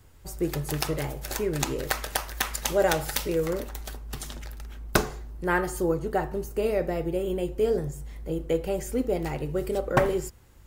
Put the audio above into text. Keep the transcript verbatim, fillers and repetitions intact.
I'm speaking to today, period. What else, Spirit? Nine of Swords. You got them scared, baby. They in their feelings. They, they can't sleep at night. They waking up early.